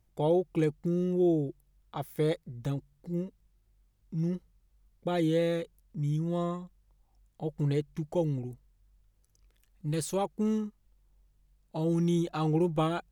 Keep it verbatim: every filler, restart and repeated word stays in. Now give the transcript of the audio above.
Kɔ́ klekúŋ woo afɛ́ dankúŋ nú kpáyɛ mǐŋuá ɔ́ kunɛ tú kɔ́ ŋ̀huro. Nɛ́súá kúŋ ɔ̀ɔni aŋguro bǎ